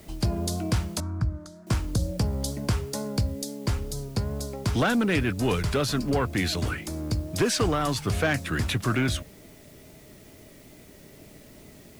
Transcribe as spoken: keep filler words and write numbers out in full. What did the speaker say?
Laminated wood doesn't warp easily. This allows the factory to produce